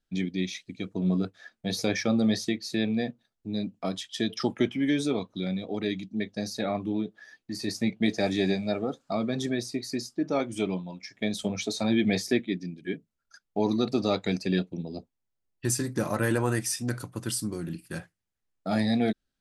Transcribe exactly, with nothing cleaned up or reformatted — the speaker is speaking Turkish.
bence bir değişiklik yapılmalı. Mesela şu anda meslek liselerine yine açıkça çok kötü bir gözle bakılıyor. Yani oraya gitmektense Anadolu Lisesi'ne gitmeyi tercih edenler var. Ama bence meslek lisesi de daha güzel olmalı. Çünkü yani sonuçta sana bir meslek edindiriyor. Oraları da daha kaliteli yapılmalı. Kesinlikle ara eleman eksiğini de kapatırsın böylelikle. Aynen öyle.